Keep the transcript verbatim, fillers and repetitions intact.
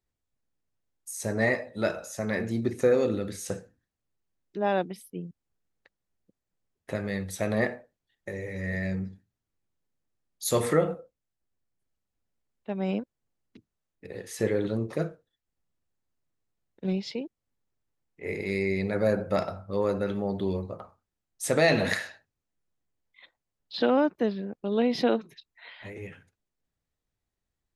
سناء، لا سناء دي بالثاء ولا بالثاء؟ لا لا، بالسين. تمام سناء. آم، سفرة. تمام. آه، سريلانكا. ماشي. آه، نبات بقى، هو ده الموضوع بقى. سبانخ. شاطر والله شاطر. أيوة.